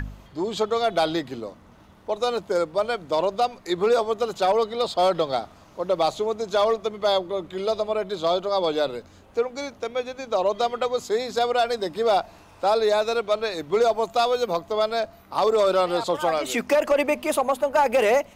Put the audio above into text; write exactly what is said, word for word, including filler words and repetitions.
दुईश टका डाली किलो बर्तमान माने दरदाम ये अवस्था चाउल किलो शहे टका गोटे बासुमती चाउल तुम किलो तुम ये शहे टका बजार में तेणुक तुम जब दरदाम टाक से हिसाब से आनी देखा ताल या माने ये अवस्था हम भक्त मैंने आहरी हईरान शोषण स्वीकार करेंगे कि समस्त आगे